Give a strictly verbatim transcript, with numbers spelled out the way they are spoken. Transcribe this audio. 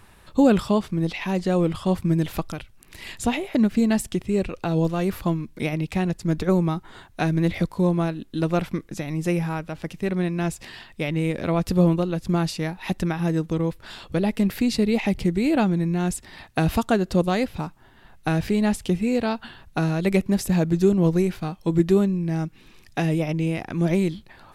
هو الخوف من الحاجة والخوف من الفقر. صحيح أنه في ناس كثير وظائفهم يعني كانت مدعومة من الحكومة لظرف يعني زي هذا، فكثير من الناس يعني رواتبهم ظلت ماشية حتى مع هذه الظروف، ولكن في شريحة كبيرة من الناس فقدت وظائفها. في ناس كثيرة لقت نفسها بدون وظيفة وبدون يعني معيل،